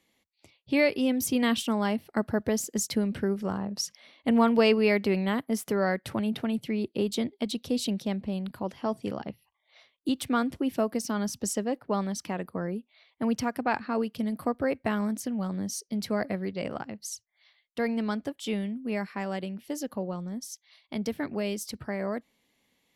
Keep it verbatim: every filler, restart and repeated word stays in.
Here at E M C National Life, our purpose is to improve lives. And one way we are doing that is through our twenty twenty-three agent education campaign called Healthy Life. Each month, we focus on a specific wellness category, and we talk about how we can incorporate balance and wellness into our everyday lives. During the month of June, we are highlighting physical wellness and different ways to prioritize